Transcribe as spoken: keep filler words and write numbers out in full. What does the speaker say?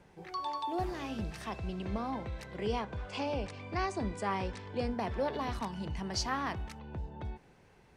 ลวดลายหินขัดมินิมอลเรียบเท่น่าสนใจเรียนแบบลวดลายของหินธรรมชาติ